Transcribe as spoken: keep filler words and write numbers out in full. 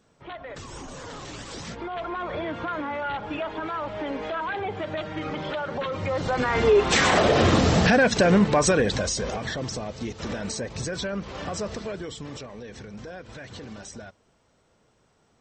Normal insan hayatı yaşamaq üçün daha ne səbətsizliklər boyu gözləməliyik? Hər həftənin bazar ertəsi axşam saat yeddidən səkkizəcən Azadlıq Radiosunun canlı efirində Vəkil Məsləhəti.